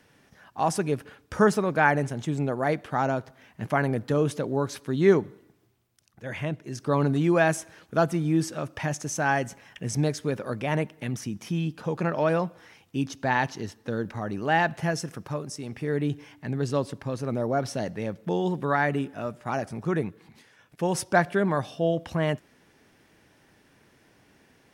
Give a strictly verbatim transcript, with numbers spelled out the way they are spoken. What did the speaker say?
I also give personal guidance on choosing the right product and finding a dose that works for you. Their hemp is grown in the U S without the use of pesticides and is mixed with organic M C T coconut oil. Each batch is third-party lab tested for potency and purity, and the results are posted on their website. They have a full variety of products, including full spectrum or whole plant